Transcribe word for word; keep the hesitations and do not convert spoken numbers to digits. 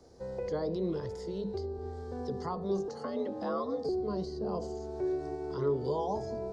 dragging my feet, the problem of trying to balance myself on a wall.